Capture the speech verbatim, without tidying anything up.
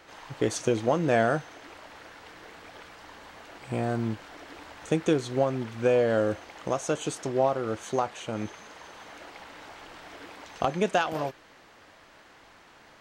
Okay, so there's one there. And I think there's one there. Unless that's just the water reflection. I can get that one over.